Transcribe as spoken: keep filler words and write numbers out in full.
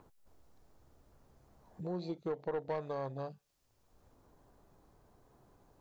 музыка про банана